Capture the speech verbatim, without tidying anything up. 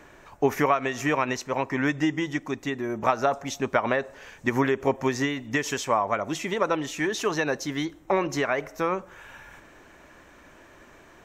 au fur et à mesure, en espérant que le débit du côté de Brazza puisse nous permettre de vous les proposer dès ce soir. Voilà, vous suivez, madame, monsieur, sur Ziana T V en direct.